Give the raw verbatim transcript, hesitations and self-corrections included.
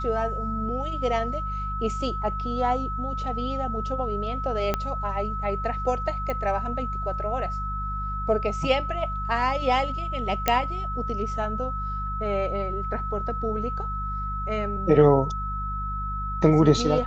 ciudad muy grande y sí, aquí hay mucha vida, mucho movimiento. De hecho, hay, hay transportes que trabajan veinticuatro horas, porque siempre hay alguien en la calle utilizando eh, el transporte público. Eh, Pero tengo curiosidad.